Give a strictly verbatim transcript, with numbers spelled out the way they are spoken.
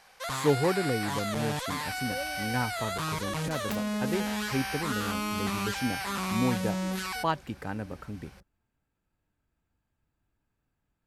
ꯁꯣꯍꯣꯔꯗ ꯂꯩꯔꯤꯕ ꯃꯤꯑꯣꯏꯁꯤꯡ ꯑꯁꯤꯅ ꯉꯥ ꯐꯥꯕ ꯈꯨꯗꯣꯡꯆꯥꯗꯕ ꯑꯗꯩ ꯍꯩꯇꯕ ꯃꯌꯥꯝ ꯂꯩꯔꯤꯕꯁꯤꯅ ꯃꯣꯏꯗ ꯄꯥꯠꯀꯤ ꯀꯥꯟꯅꯕ ꯈꯪꯗꯦ꯫